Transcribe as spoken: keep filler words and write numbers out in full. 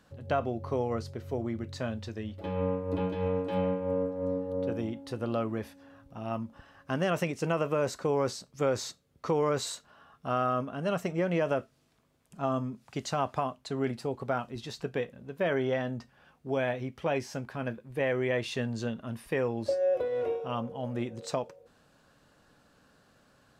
a double chorus before we return to the to the to the low riff, um, and then I think it's another verse chorus verse chorus, um, and then I think the only other um, guitar part to really talk about is just a bit at the very end where he plays some kind of variations and, and fills um, on the the top.